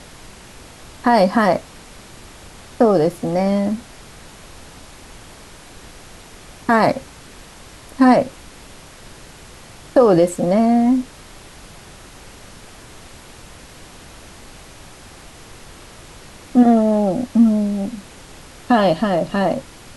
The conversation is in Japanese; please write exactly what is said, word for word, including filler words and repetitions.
はいはい。そうですね。はい。はい。そうですね。うん、うん。はいはいはい。